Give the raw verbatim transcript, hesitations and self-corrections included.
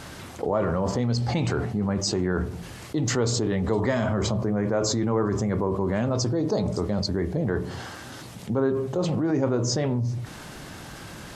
oh, I don't know, a famous painter. You might say you're interested in Gauguin or something like that, so you know everything about Gauguin. That's a great thing. Gauguin's a great painter. But it doesn't really have that same